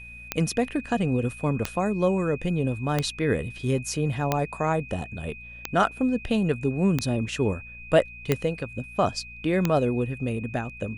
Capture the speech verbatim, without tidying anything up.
Inspector Cutting would have formed a far lower opinion of my spirit if he had seen how I cried that night, not from the pain of the wounds, I am sure, but to think of the fuss dear mother would have made about them.